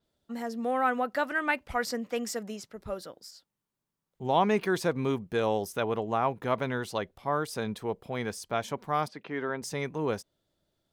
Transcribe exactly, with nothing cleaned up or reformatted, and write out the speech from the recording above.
has more on what Governor Mike Parson thinks of these proposals. Lawmakers have moved bills that would allow governors like Parson to appoint a special prosecutor in Saint Louis.